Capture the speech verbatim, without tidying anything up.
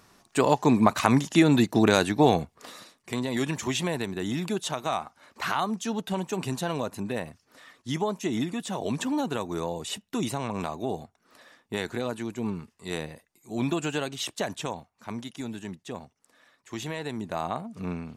조금 막 감기 기운도 있고 그래가지고 굉장히 요즘 조심해야 됩니다. 일교차가 다음 주부터는 좀 괜찮은 것 같은데 이번 주에 일교차가 엄청나더라고요. 십 도 이상 막 나고 예 그래가지고 좀 예 온도 조절하기 쉽지 않죠. 감기 기운도 좀 있죠. 조심해야 됩니다. 음.